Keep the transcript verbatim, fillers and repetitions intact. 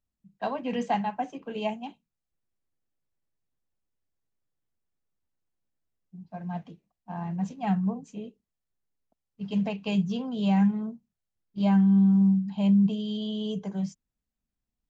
Kamu jurusan apa sih kuliahnya? Informatika. Masih nyambung sih. Bikin packaging yang yang handy, terus